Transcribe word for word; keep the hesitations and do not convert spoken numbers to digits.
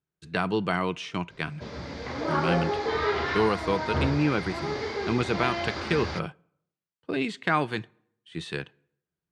double-barreled shotgun. For a moment, Dora thought that he knew everything and was about to kill her. "Please, Calvin," she said.